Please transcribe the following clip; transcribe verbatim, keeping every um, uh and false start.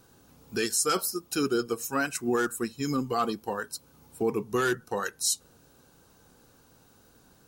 They substituted the French word for human body parts for the bird parts.